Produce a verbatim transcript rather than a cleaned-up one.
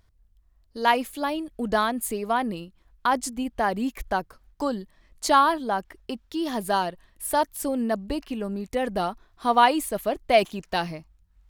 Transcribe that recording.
Lifeline ਉਡਾਨ ਸੇਵਾ ਨੇ ਅੱਜ ਦੀ ਤਾਰੀਖ਼ ਤੱਕ ਕੁੱਲ ਚਾਰ ਲੱਖ ਇੱਕੀ ਹਜ਼ਾਰ ਸੱਤ ਸੌ ਨੱਬੇ ਕਿਲੋਮੀਟਰ ਦਾ ਹਵਾਈ ਸਫ਼ਰ ਤੈਅ ਕੀਤਾ ਹੈ।